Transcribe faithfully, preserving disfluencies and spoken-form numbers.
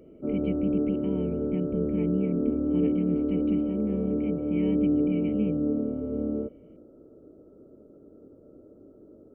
Kerja P D P R dan pengkeranian tu harap jangan stres-stres sangat kan. Sia tengok dia kat Lin.